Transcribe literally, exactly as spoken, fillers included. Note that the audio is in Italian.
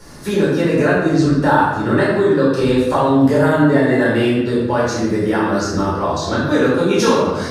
Fini ottiene grandi risultati, non è quello che fa un grande allenamento e poi ci rivediamo la settimana prossima, è quello che ogni giorno